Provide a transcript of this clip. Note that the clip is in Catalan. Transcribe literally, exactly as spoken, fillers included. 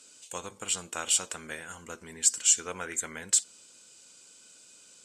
Poden presentar-se també amb l'administració de medicaments